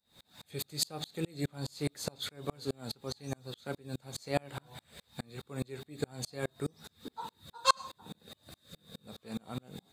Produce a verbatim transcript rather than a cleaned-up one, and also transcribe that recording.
fifty subs ke liye jipan six subscribers na suppose na subscribe na tha share tha and report repeat and share to